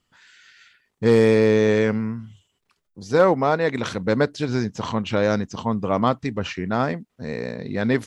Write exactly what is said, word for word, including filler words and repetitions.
זהו, מה אני אגיד לכם? באמת שזה ניצחון שהיה ניצחון דרמטי בשיניים. יניב